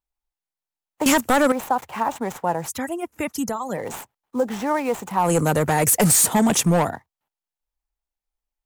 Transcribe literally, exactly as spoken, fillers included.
They have buttery soft cashmere sweaters starting at fifty dollars, luxurious Italian leather bags, and so much more.